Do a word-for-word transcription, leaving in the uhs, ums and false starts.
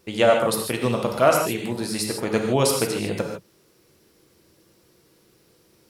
Я просто приду на подкаст и буду здесь такой: да господи, это